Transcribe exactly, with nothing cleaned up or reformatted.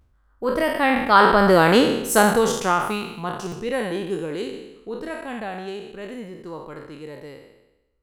உத்தரகண்ட் கால்பந்து அணி சந்தோஷ் டிராபி மற்றும் பிற லீக்குகளில் உத்தரகண்ட் அணியை பிரதிநிதித்துவப்படுத்துகிறது.